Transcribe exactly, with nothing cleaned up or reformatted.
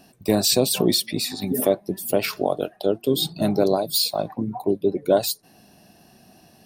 The ancestral species infected freshwater turtles, and the life cycle included gastropods.